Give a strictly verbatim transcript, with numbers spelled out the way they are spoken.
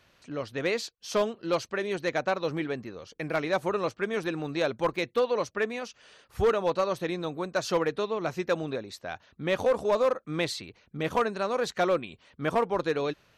Los de B E S son los premios de Qatar dos mil veintidós. En realidad fueron los premios del Mundial, porque todos los premios fueron votados teniendo en cuenta sobre todo la cita mundialista. Mejor jugador, Messi. Mejor entrenador, Scaloni. Mejor portero, el...